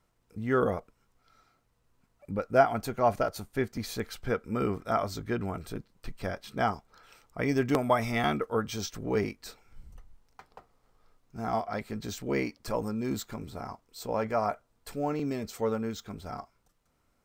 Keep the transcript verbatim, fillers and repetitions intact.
Europe. But that one took off. That's a fifty-six pip move. That was a good one to, to catch. Now, I either do them by hand or just wait. Now, I can just wait till the news comes out. So I got twenty minutes before the news comes out.